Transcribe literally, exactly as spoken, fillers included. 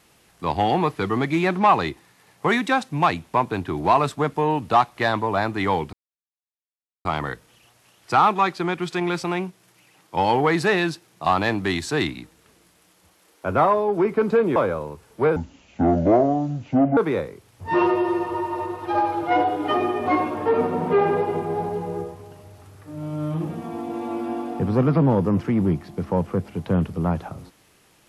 the home of Fibber McGee and Molly, where you just might bump into Wallace Whipple, Doc Gamble, and the old-timer. Sound like some interesting listening? Always is on N B C. And now we continue with Olivier. It was a little more than three weeks before Frith returned to the lighthouse.